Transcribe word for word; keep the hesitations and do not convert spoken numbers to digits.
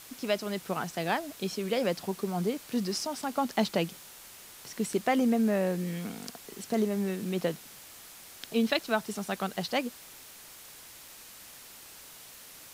qui va tourner pour Instagram et celui-là, il va te recommander plus de cent cinquante hashtags. Parce que c'est pas les mêmes, euh, c'est pas les mêmes méthodes. Et une fois que tu vas avoir tes cent cinquante hashtags,